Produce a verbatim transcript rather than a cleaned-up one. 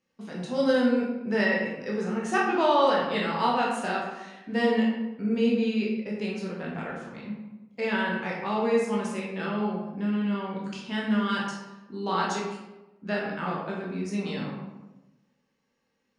and told him that it was unacceptable and, you know, all that stuff, then maybe, uh, things would have been better for me. And I always wanna say, "No, no, no, no, you cannot logic them out of abusing you."